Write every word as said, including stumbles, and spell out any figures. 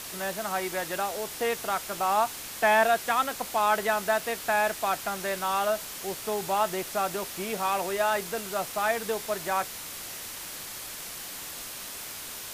National highway ਜਿਹੜਾ ਉੱਥੇ truck ਦਾ tyre अचानक पाड़ जाता है तो टायर पाटन के नाल उस तो बाद देख सकते हो की हाल होया। इधर साइड के उपर जा